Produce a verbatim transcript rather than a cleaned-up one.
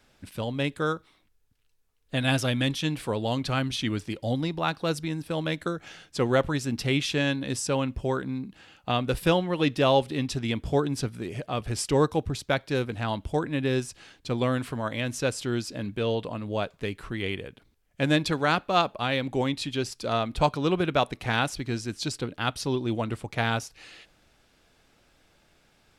filmmaker. And as I mentioned, for a long time, she was the only Black lesbian filmmaker. So representation is so important. Um, the film really delved into the importance of the of historical perspective and how important it is to learn from our ancestors and build on what they created. And then to wrap up, I am going to just um, talk a little bit about the cast because it's just an absolutely wonderful cast.